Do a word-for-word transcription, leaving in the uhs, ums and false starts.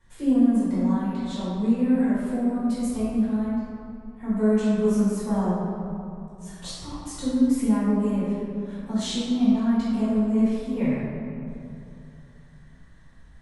Feelings of delight shall rear her form to stately height, her virgin bosom swell. Such thoughts to Lucy I will give, while she and I together live here.